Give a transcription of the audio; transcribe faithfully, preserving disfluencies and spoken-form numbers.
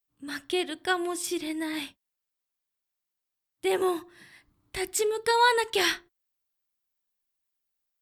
負けるかもしれない。でも、立ち向かわなきゃ。